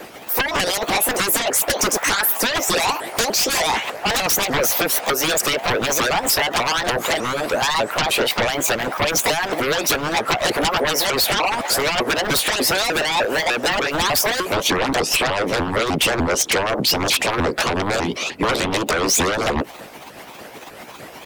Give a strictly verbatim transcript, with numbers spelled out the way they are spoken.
four million passengers are expected to pass through here each year. Well, Snippers fifth busiest airport in New Zealand, so behind Auckland, uh, Christchurch, Queensland and Queenstown. The region economically is very strong, so a lot of good industries here that are, that are building nicely. If you want to thrive in region with jobs and a strong economy, you really need those airlines.